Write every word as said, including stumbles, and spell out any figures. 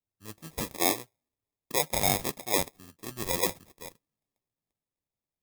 Ne touchez pas, car par la rétroactivité de la loi fiscale.